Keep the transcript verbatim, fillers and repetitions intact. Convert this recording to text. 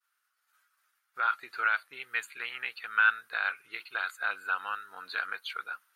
وقتی تو رفتی مثل اینه که من در یک لحظه از زمان منجمد شدم.